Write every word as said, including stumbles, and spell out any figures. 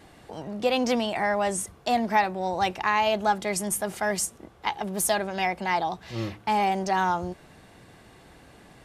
Getting to meet her was incredible. Like, I had loved her since the first episode of American Idol. Mm. And um,